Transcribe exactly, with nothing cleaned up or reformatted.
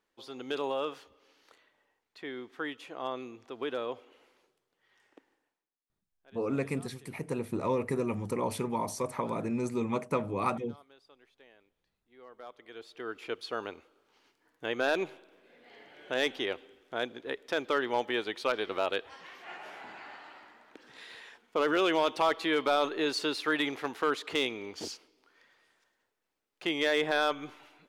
was in the middle of to preach on the widow. I بقول لك انت شفت الحتة اللي في الاول كده لما طلعوا شربوا على السطح وبعدين نزلوا المكتب do وقعدوا not misunderstand. You are about to get a stewardship sermon. Amen? Thank you. ten thirty won't be as excited about it. But I really want to talk to you about is this reading from First Kings. King Ahab